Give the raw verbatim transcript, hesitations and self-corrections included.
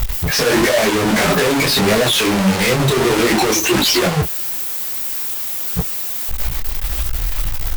Cerca hay un cartel que señala su inminente reconstrucción.